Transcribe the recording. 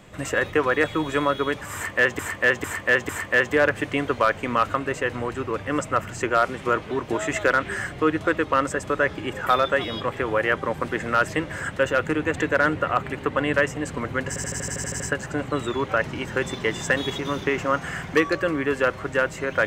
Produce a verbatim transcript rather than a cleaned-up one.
लोग जमा गए S D S D S D S D R F team तो बाकी महकम ते मौजूद और अमस नफर शिगार नश भरपूर कोशिश करान तो ये पे पानस पता कि इत हालात आई ब्रो पे ब्रो पेश नाजरीन तो अख रिक्वेस्ट करान तो अख लिख तो पी राय सैनिस कमिटमेंट सेक्शन जरूर ताकि इत हादसे क्या सान पेश बे कर वीडियो ज़्यादा खुद ज़्यादा शेयर